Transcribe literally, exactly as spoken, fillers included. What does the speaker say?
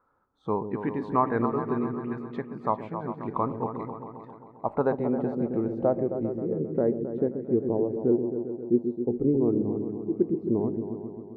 So if it is not enabled, then you just check this option and click on OK. After that, you just need to restart your P C and try to check your PowerShell is opening or not. If it is not,